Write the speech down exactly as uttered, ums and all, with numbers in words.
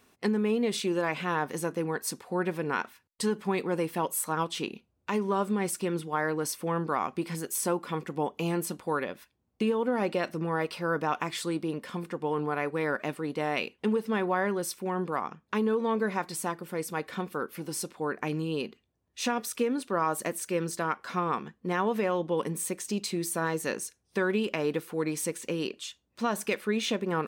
And the main issue that I have is that they weren't supportive enough, to the point where they felt slouchy. I love my Skims wireless form bra because it's so comfortable and supportive. The older I get, the more I care about actually being comfortable in what I wear every day. And with my wireless form bra, I no longer have to sacrifice my comfort for the support I need. Shop Skims bras at skims dot com, now available in sixty-two sizes, thirty A to forty-six H. Plus, get free shipping on